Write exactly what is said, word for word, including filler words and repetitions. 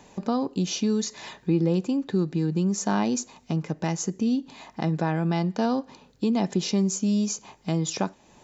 issues relating to building size and capacity, environmental inefficiencies, and structural